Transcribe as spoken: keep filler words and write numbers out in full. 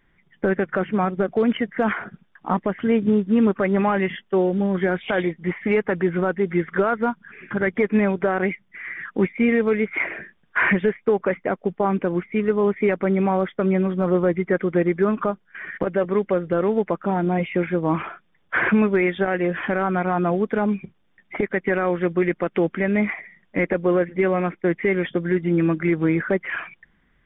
что этот кошмар закончится. А последние дни мы понимали, что мы уже остались без света, без воды, без газа. Ракетные удары усиливались, жестокость оккупантов усиливалась. И я понимала, что мне нужно выводить оттуда ребенка по добру, по здорову, пока она еще жива. Мы выезжали рано-рано утром. Все катера уже были потоплены. Это было сделано с той целью, чтобы люди не могли выехать.